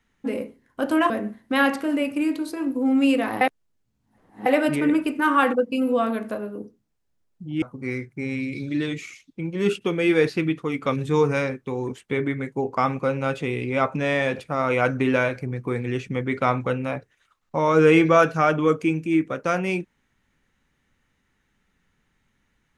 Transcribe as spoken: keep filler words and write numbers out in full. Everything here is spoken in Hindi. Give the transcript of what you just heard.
दे। और थोड़ा मैं आजकल देख रही हूँ तू सिर्फ घूम ही रहा है। पहले बचपन ये में कितना हार्ड वर्किंग हुआ करता था तू। ये आपके कि इंग्लिश इंग्लिश तो मेरी वैसे भी थोड़ी कमजोर है, तो उस पे भी मेरे को काम करना चाहिए। ये आपने अच्छा याद दिलाया कि मेरे को इंग्लिश में भी काम करना है। और रही बात हार्ड वर्किंग की, पता नहीं